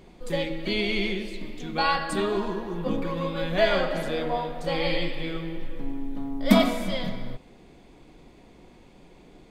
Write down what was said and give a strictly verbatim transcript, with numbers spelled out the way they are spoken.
Take these two by two, book a room in hell, cause they won't take you. Listen.